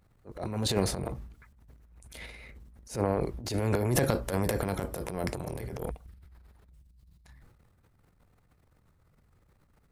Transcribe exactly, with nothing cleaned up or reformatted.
あのもちろんそのその自分が産みたかった産みたくなかったってのもあると思うんだけど、